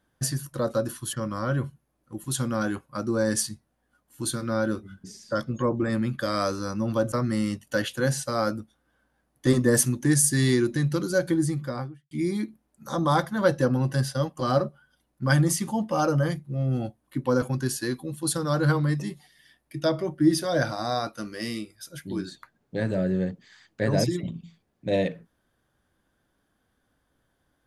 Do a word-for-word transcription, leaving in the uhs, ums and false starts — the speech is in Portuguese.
se tratar de funcionário, o funcionário adoece, o funcionário Isso. está com problema em casa, não vai dar mente, está estressado, tem décimo terceiro, tem todos aqueles encargos que a máquina vai ter a manutenção, claro, mas nem se compara, né, com o que pode acontecer com um funcionário realmente que está propício a errar também, essas coisas. Isso. Verdade, velho. Então, Verdade, se sim. É,